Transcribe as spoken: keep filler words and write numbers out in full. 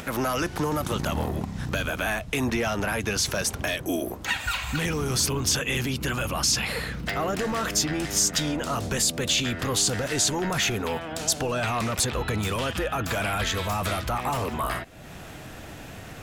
na Lipno nad Vltavou. w w w tečka indian riders fest tečka e u. Miluju slunce i vítr ve vlasech. Ale doma chci mít stín a bezpečí pro sebe i svou mašinu. Spoléhám na předokenní rolety a garážová vrata Alma.